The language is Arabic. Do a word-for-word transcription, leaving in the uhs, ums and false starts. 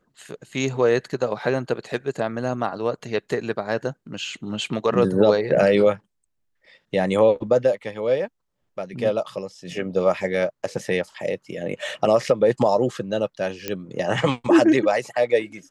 ف- في هوايات كده او حاجة انت بتحب تعملها مع الوقت هي بتقلب عادة، مش مش مجرد بالظبط، هواية؟ ايوه. يعني هو بدأ كهواية، بعد كده مم. لا خلاص الجيم ده بقى حاجة أساسية في حياتي يعني. أنا أصلا بقيت معروف إن أنا بتاع الجيم يعني لما حد يبقى عايز حاجة يجي